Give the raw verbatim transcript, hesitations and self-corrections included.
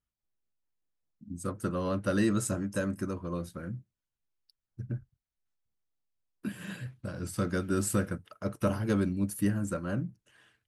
بالظبط، لو انت ليه بس يا حبيبي تعمل كده وخلاص، فاهم. لا لسه بجد، لسه كانت اكتر حاجه بنموت فيها زمان.